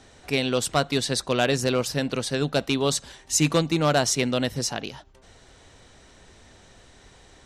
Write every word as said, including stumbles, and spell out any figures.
que en los patios escolares de los centros educativos sí continuará siendo necesaria.